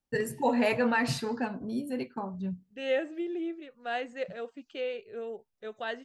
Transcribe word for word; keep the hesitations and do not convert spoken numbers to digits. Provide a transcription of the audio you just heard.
Escorrega, machuca, misericórdia. Deus me livre. Mas eu, eu fiquei, eu, eu quase